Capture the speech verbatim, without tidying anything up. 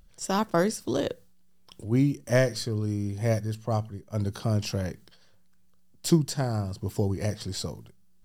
It's our first flip. We actually had this property under contract two times before we actually sold it.